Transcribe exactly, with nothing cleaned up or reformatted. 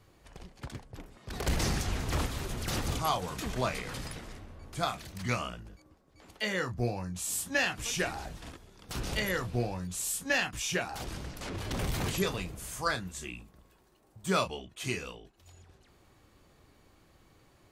Power player. Top gun. Airborne snapshot. Airborne snapshot. Killing frenzy. Double kill.